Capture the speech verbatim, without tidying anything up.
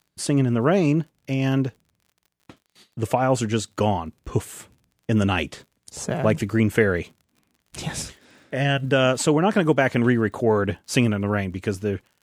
Singing in the Rain, and the files are just gone, poof, in the night. Sad. Like the Green Fairy. Yes. And uh, so we're not going to go back and re-record Singing in the Rain because the